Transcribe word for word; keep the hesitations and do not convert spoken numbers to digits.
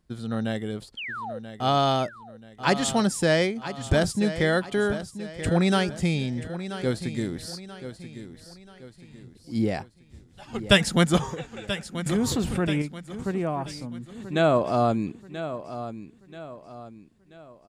Or negatives. Uh, I just want to say, I just best new character, best new character twenty nineteen, twenty nineteen goes to Goose. Goes to Goose. Yeah. yeah. Thanks, Winslow. Thanks, Winslow. Goose was pretty, pretty awesome. No, um, no, um, no, um, no.